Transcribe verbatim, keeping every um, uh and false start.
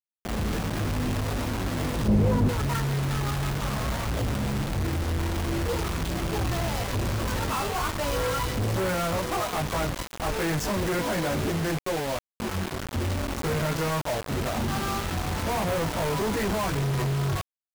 对啊，他怕阿班阿飞唱歌太难听被揍啊，所以他就要保护他。哇，还有好多电话铃。